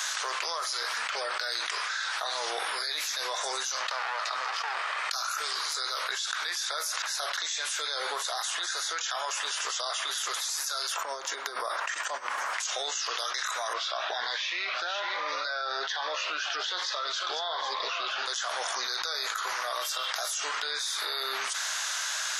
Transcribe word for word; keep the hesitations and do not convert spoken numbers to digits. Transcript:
تروتوار تروتوار დაიდო ანუ ვერ იქნება ჰორიზონტალურად ანუ დახელ ზედაპირს ქნის რაც საფრთხის შემცველია როგორც ასვლის ასევე ჩამოსვლის დროს ასვლის დროს ძალის ხმა უჭირდება თვითონ წყოლს რო დაგეხმაროს აყვანაში და ჩამოსვლის დროსაც სარისკოა ანუ უტოშლის უნდა ჩამოხვიდე და იქ რომ რაღაცა დაცურდეს